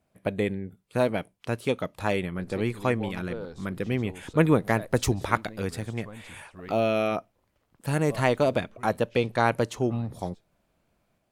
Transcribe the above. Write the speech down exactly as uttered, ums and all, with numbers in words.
ประเด็นถ้าแบบถ้าเทียบกับไทยเนี่ยมันจะไม่ค่อยมีอะไรมันจะไม่มีมันเหมือนการประชุมพรรคเออใช่ครับเนี่ยเอ่อถ้าในไทยก็แบบอาจจะเป็นการประชุมของ